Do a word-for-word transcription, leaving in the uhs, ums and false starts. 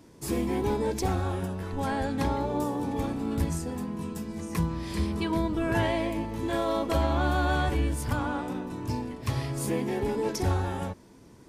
Singing in the dark while no one listens. You won't break nobody's heart. Singing in the dark.